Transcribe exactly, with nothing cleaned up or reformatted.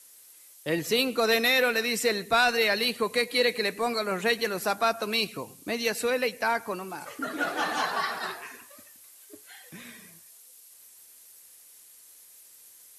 El cinco de enero le dice el padre al hijo, ¿qué quiere que le ponga a los reyes los zapatos, mi hijo? Media suela y taco nomás.